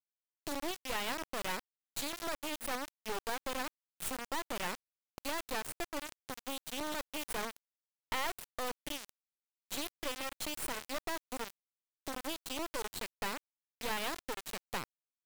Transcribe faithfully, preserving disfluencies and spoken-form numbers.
तुम्ही व्यायाम करा, जिममध्ये जाऊन योगा करा, झुंबा करा. या जास्त करून तुम्ही जिममध्ये जाऊन ॲज अ टीम जिम ट्रेनरची सहाय्यता घेऊन तुम्ही जिम करू शकता, व्यायाम करू शकता.